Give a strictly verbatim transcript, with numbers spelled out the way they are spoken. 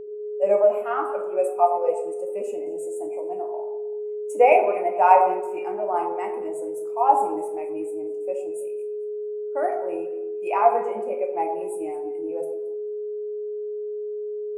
that over half of the U S population is deficient in this essential mineral. Today, we're going to dive into the underlying mechanisms causing this magnesium deficiency. Currently, the average intake of magnesium in the U S